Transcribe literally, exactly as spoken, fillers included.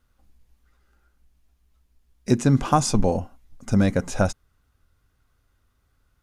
It's impossible to make a test